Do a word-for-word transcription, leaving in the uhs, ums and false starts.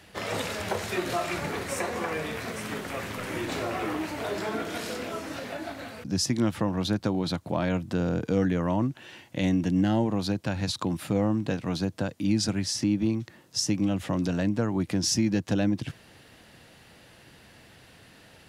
The signal from Rosetta was acquired uh, earlier on, and now Rosetta has confirmed that Rosetta is receiving signal from the lander. We can see the telemetry.